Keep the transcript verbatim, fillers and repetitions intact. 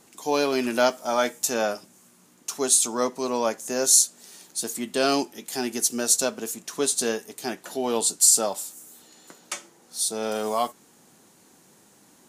coiling it up, I like to twist the rope a little like this. So if you don't, it kind of gets messed up, but if you twist it, it kind of coils itself. So I'll